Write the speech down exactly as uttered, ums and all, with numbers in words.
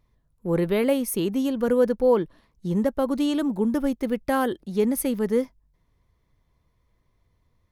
ஒருவேளை செய்தியில் வருவது போல் இந்த பகுதியிலும் குண்டு வைத்து விட்டால் என்ன செய்வது